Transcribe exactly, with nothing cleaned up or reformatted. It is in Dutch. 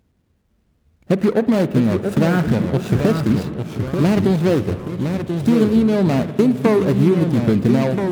Heb je opmerkingen, vragen of suggesties? Laat het ons weten. Stuur een e-mail naar info at unity punt n l